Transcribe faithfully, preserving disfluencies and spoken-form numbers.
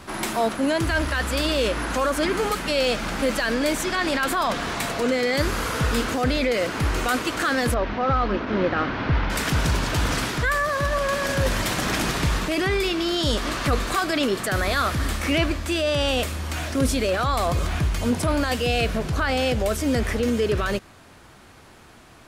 어, 공연장까지 걸어서 일 분밖에 되지 않는 시간이라서 오늘은 이 거리를 만끽하면서 걸어가고 있습니다. 아! 베를린이 벽화 그림 있잖아요. 그래비티의 도시래요. 엄청나게 벽화에 멋있는 그림들이 많이